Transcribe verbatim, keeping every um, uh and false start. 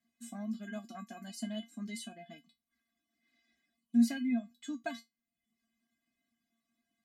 fondre l'ordre international fondé sur les règles. Nous saluons tout parti